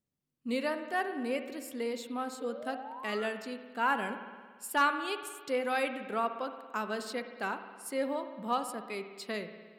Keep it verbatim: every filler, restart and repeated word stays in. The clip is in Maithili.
निरन्तर नेत्रश्लेष्माशोथक एलर्जीक कारण सामयिक स्टेरॉयड ड्रॉपक आवश्यकता सेहो भऽ सकैत छै।